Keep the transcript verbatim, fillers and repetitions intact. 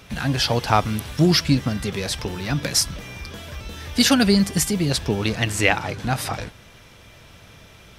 angeschaut haben, wo spielt man D B S Broly am besten. Wie schon erwähnt, ist D B S Broly ein sehr eigener Fall.